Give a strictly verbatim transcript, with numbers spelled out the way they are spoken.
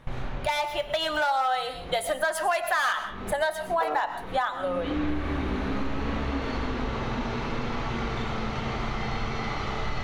แกคิดธีมเลยเดี๋ยวฉันจะช่วยจัดฉันจะช่วยแบบทุกอย่างเลย